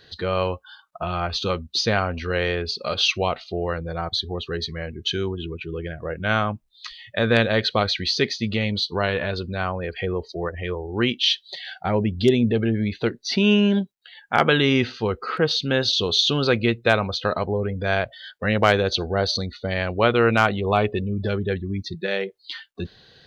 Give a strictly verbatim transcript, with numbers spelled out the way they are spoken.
Go. Uh, I still have San Andreas, uh, SWAT four, and then obviously Horse Racing Manager two, which is what you're looking at right now. And then Xbox three sixty games, right as of now, only have Halo four and Halo Reach. I will be getting W W E thirteen, I believe, for Christmas. So as soon as I get that, I'm going to start uploading that. For anybody that's a wrestling fan, whether or not you like the new W W E today, the